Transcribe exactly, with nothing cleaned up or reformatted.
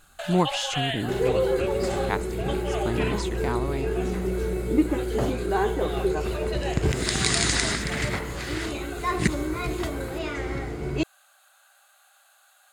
More shooting really sarcastically explained Mister Galloway.